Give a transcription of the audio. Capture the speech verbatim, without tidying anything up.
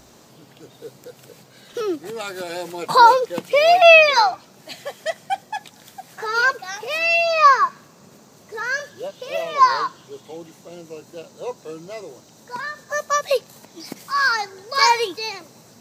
You're not gonna have much. Come here! Come here! Come yep, here! Right. Just hold your fans like that. Oh, there's another one. Come, puppy! I love him!